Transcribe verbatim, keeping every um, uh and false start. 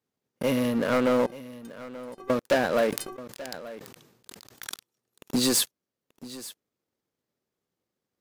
And I don't know, and I don't know about that, like, about that, like, you just, you just